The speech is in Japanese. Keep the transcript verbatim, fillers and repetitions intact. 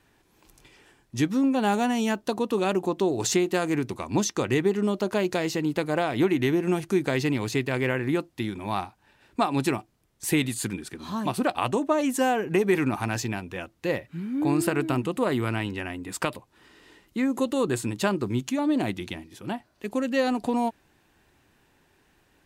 自分が長年やったことがあることを教えてあげるとか、もしくはレベルの高い会社にいたからよりレベルの低い会社に教えてあげられるよっていうのは、まあもちろん成立するんですけど、はい、まあそれはアドバイザーレベルの話なんであってコンサルタントとは言わないんじゃないんですかということをですね、ちゃんと見極めないといけないんですよね。でこれであのこの